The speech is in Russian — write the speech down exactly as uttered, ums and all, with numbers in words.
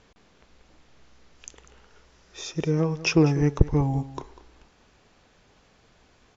сериал человек паук